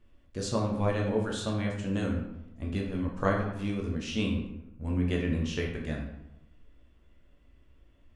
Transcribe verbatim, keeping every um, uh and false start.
Guess I'll invite him over some afternoon and give him a private view of the machine when we get it in shape again.